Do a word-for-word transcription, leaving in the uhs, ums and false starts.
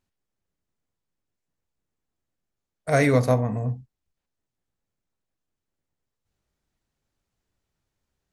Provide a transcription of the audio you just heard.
ايوه طبعا اه.